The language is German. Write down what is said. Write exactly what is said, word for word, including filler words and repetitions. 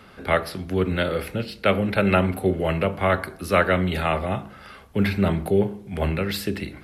Parks wurden eröffnet, darunter Namco Wonder Park Sagamihara und Namco Wonder City.